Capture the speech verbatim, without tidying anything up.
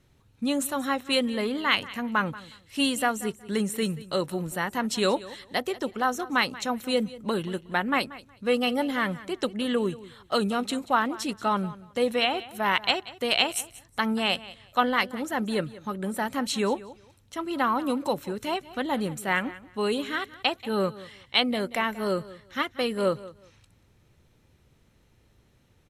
Nhưng sau hai phiên lấy lại thăng bằng khi giao dịch lình xình ở vùng giá tham chiếu đã tiếp tục lao dốc mạnh trong phiên bởi lực bán mạnh. Về ngành ngân hàng tiếp tục đi lùi, ở nhóm chứng khoán chỉ còn tê vê ét và ép tê ét tăng nhẹ, còn lại cũng giảm điểm hoặc đứng giá tham chiếu. Trong khi đó, nhóm cổ phiếu thép vẫn là điểm sáng với hát ét giê, en ca giê, hát pê giê.